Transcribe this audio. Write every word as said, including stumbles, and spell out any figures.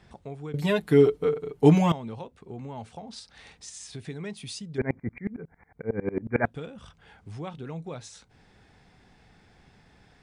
On voit bien que, euh, au moins en Europe, au moins en France, ce phénomène suscite de l'inquiétude, euh, de la peur, voire de l'angoisse.